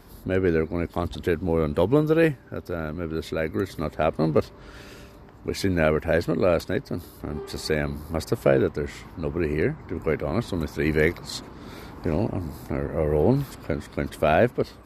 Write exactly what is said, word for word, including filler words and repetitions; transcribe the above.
Maybe they're going to concentrate more on Dublin today. That uh, maybe the Sligo route's not happening, but we've seen the advertisement last night, and, and to say I'm mystified that there's nobody here, to be quite honest. Only three vehicles, you know, and our, our own, Quince five, but